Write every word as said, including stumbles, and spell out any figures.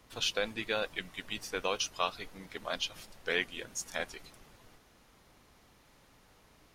Sachverständiger im Gebiet der deutschsprachigen Gemeinschaft Belgiens tätig.